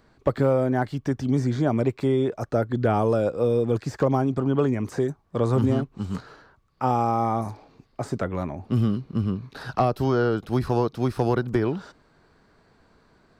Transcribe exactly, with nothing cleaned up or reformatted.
Pak uh, nějaký ty týmy z Jižní Ameriky a tak dále. Uh, velký zklamání pro mě byli Němci, rozhodně. Mm-hmm. A asi takhle, no. Mm-hmm. A tvůj, tvůj, favor, tvůj favorit byl?